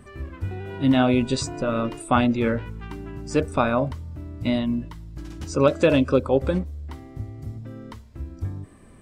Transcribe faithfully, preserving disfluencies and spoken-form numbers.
And now you just uh, find your zip file and select it and click open.